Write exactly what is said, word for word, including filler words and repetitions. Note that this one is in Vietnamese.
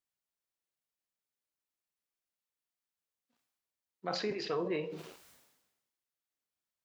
Bác sĩ bị xấu gì?